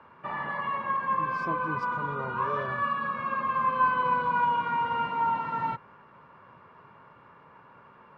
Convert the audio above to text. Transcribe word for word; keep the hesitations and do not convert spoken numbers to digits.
Something's coming over there.